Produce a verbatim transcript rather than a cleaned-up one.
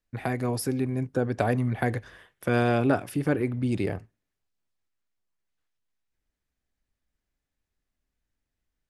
من حاجة، واصل لي ان انت بتعاني من حاجة. فلا، في فرق كبير يعني.